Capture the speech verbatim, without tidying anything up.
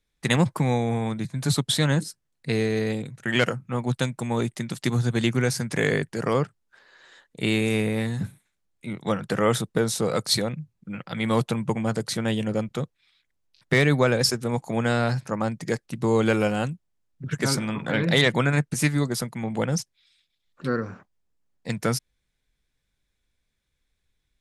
Tenemos como distintas opciones, eh, pero claro, nos gustan como distintos tipos de películas entre terror, eh, y bueno, terror, suspenso, acción. Bueno, a mí me gustan un poco más de acción, a ella no tanto, pero igual a veces vemos como unas románticas tipo La La Land, porque Ah, son, ok, hay algunas en específico que son como buenas. claro. Entonces,